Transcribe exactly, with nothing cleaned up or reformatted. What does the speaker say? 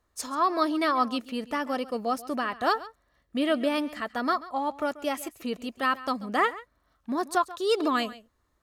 छ महिनाअघि फिर्ता गरेको वस्तुबाट मेरो ब्याङ्क खातामा अप्रत्याशित फिर्ती प्राप्त हुँदा म चकित भएँ।